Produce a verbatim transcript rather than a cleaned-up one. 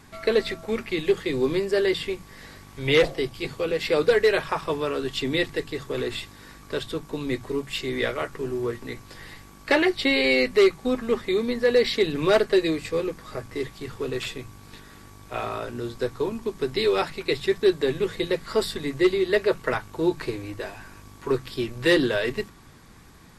کله چې کور کې لوښي ومینځلی شي میر ته یې کېښولی شي او دا ډېره ښه خبره ده چې میر ته کېښولی شي تر څو کوم میکروب چې وي هغه ټول ووژني. کله چې د کور لوښي ومینځلی شي لمر ته د وچولو په خاطر کېښولی شي. نو زده کوونکو په دې وخت کې که چېرته د لوښي لږ ښه سولیدلي لږه پړکو کوي دا پړو کېدل